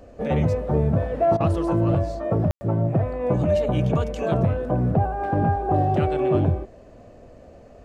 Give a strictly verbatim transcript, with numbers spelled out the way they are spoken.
Parents, खासतौर से fathers, वो हमेशा एक ही बात क्यों करते हैं? क्या करने वाले?